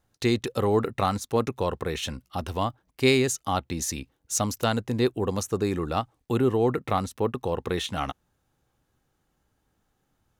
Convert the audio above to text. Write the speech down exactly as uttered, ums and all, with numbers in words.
State road transport corporation അഥവാ KSRTC സംസ്ഥാനത്തിന്റെ ഉടമസ്ഥതയിലുള്ള ഒരു റോഡ് ട്രാൻസ്പോർട്ട് കോർപ്പറേഷനാണ്.